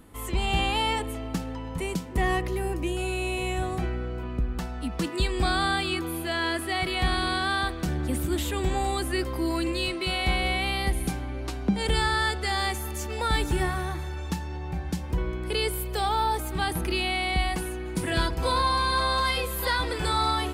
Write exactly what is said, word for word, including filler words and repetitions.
Свет ты так любил, и поднимается заря. Я слышу музыку небес, радость моя, Христос воскрес. Пропой со мной